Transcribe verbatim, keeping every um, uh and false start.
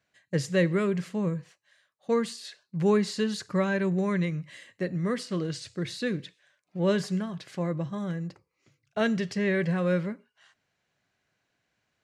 As they rode forth, hoarse voices cried a warning that merciless pursuit was not far behind. Undeterred, however,